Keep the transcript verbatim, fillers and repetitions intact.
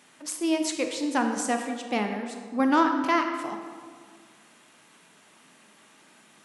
The inscriptions on the suffrage banners were not tactful.